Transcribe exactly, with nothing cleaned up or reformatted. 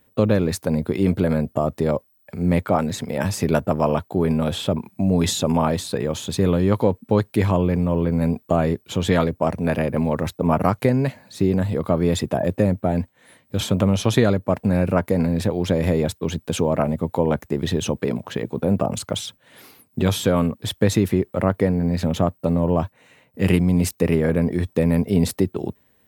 todellista niin kuin implementaatiomekanismia sillä tavalla kuin noissa muissa maissa, jossa siellä on joko poikkihallinnollinen tai sosiaalipartnereiden muodostama rakenne siinä, joka vie sitä eteenpäin. Jos on tämmöinen sosiaalipartnerin rakenne, niin se usein heijastuu sitten suoraan niin kuin kollektiivisiin sopimuksiin, kuten Tanskassa. Jos se on spesifi rakenne, niin se on saattanut olla eri ministeriöiden yhteinen instituutti.